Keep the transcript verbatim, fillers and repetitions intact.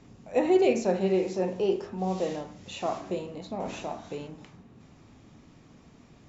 a headache's a headache it's an ache more than a sharp pain it's not a sharp pain